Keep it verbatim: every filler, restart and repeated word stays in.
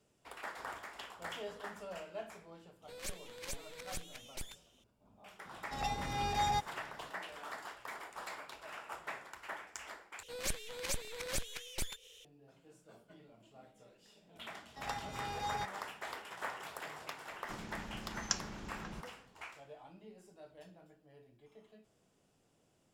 Das hier ist unsere Letzeburger Fraktion. In der Christoph Biel am Schlagzeug. Ja, der Andi ist in der Band, damit wir hier den Gig gekriegt.